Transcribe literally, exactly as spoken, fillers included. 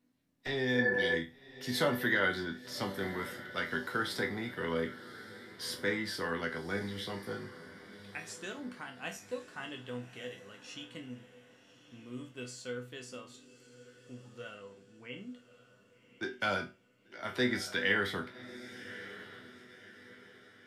And yeah, he's trying to figure out is it something with like her curse technique or like space or like a lens or something. I still don't kind I still kind of don't get it. Like she can move the surface of the wind? Uh, I think it's the air circle.